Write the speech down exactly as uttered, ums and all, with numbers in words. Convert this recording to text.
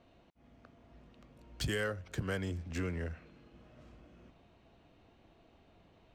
Pierre Kameni Junior